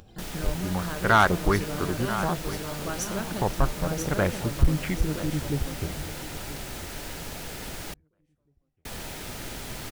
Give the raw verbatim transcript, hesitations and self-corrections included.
Dimostrare questo risultato si può passare attraverso il principio di riflessione.